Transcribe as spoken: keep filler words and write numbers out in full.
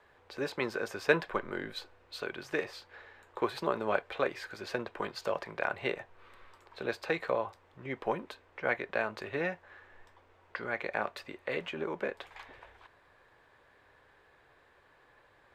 So this means that as the centre point moves, so does this. Of course, it's not in the right place because the centre point's starting down here. So let's take our new point, drag it down to here, drag it out to the edge a little bit,